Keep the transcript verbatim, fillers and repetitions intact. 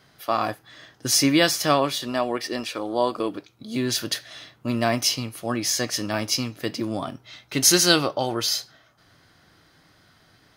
five. The C B S Television Network's intro logo used between nineteen forty-six and nineteen fifty-one consisted of over